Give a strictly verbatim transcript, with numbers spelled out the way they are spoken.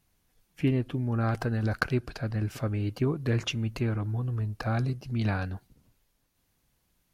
Viene tumulata nella cripta del Famedio del cimitero monumentale di Milano.